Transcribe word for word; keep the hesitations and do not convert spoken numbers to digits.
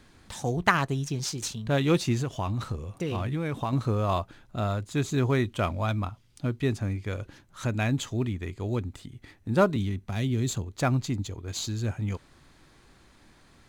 头大的一件事情。对，尤其是黄河，对啊，因为黄河啊，呃，就是会转弯嘛，会变成一个很难处理的一个问题。你知道李白有一首《将进酒》的诗是很有，